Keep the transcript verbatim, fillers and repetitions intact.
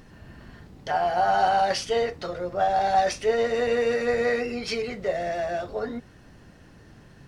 Taşte torbasta içirde